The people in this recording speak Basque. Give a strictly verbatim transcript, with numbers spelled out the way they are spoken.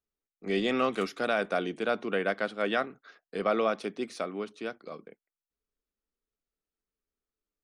Gehienok euskara eta literatura irakasgaian ebaluatzetik salbuetsiak gaude.